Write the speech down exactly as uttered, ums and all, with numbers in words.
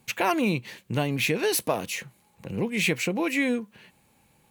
Nóżkami, daj mi się wyspać. Ten drugi się przebudził